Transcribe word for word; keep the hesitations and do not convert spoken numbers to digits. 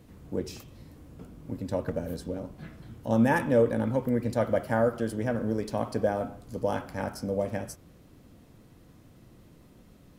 which we can talk about as well. On that note, and I'm hoping we can talk about characters, we haven't really talked about the black hats and the white hats.